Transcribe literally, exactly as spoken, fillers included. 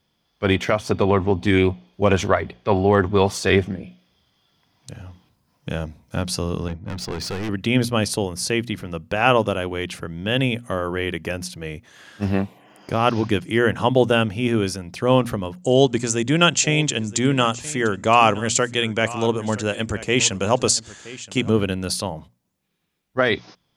but he trusts that the Lord will do what is right. The Lord will save me. Yeah, yeah, absolutely, absolutely. So he redeems my soul in safety from the battle that I wage, for many are arrayed against me. Mm-hmm. God will give ear and humble them, he who is enthroned from of old, because they do not change and do not fear God. We're going to start getting back a little bit more to that imprecation, but help us keep moving in this psalm. Right.